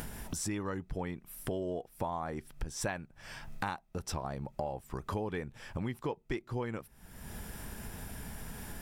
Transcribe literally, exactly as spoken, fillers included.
zero point four five percent at the time of recording. And we've got Bitcoin at